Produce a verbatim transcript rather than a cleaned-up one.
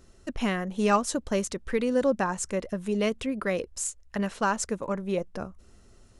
In the pan, he also placed a pretty little basket of Velletri grapes and a flask of Orvieto.